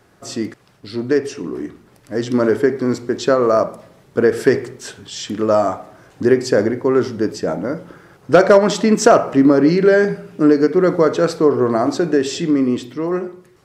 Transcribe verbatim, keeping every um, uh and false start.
județului. Aici mă refer în special la prefect și la Direcția Agricolă Județeană, dacă au înștiințat primăriile în legătură cu această ordonanță, deși ministrul